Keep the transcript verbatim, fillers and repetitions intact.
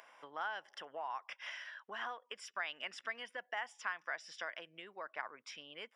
love to walk. Well, it's spring, and spring is the best time for us to start a new workout routine. It's